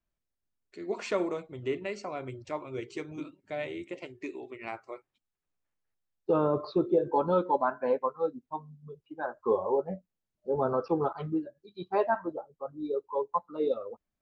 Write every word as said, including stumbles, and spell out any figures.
cái workshop thôi, mình đến đấy xong rồi mình cho mọi người chiêm ngưỡng cái cái thành tựu của mình làm thôi. Ờ, sự kiện có nơi có bán vé, có nơi thì không, miễn phí là cửa luôn đấy. Nhưng mà nói chung là anh bây giờ ít đi phết lắm, bây giờ anh còn đi có cosplay ở